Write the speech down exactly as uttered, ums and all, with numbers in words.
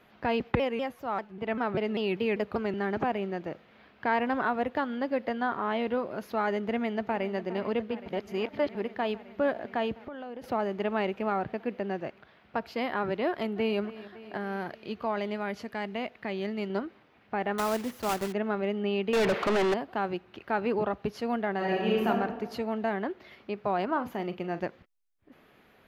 കൈപ്പേറിയ സ്വാതന്ത്ര്യം അവർ നേടിയെടുക്കുമെന്നാണ് പറയുന്നത്. കാരണം അവർക്ക് അന്ന് കിട്ടുന്ന ആ ഒരു സ്വാതന്ത്ര്യം എന്ന് പറയുന്നതിന് ഒരു ഒരു കയ്പ് കയ്പുള്ള ഒരു സ്വാതന്ത്ര്യമായിരിക്കും അവർക്ക് കിട്ടുന്നത്. പക്ഷേ അവർ എന്ത് ചെയ്യും, ഈ കോളനി വാഴ്ചക്കാരുടെ കയ്യിൽ നിന്നും പരമാവധി സ്വാതന്ത്ര്യം അവർ നേടിയെടുക്കുമെന്ന് കവി കവി ഉറപ്പിച്ചുകൊണ്ടാണ്, അതായത് സമർത്ഥിച്ചുകൊണ്ടാണ് ഈ പോയം അവസാനിക്കുന്നത്.